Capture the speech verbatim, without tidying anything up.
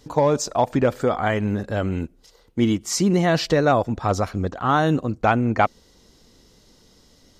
Calls auch wieder für einen ähm, Medizinhersteller, auch ein paar Sachen mit Aalen und dann gab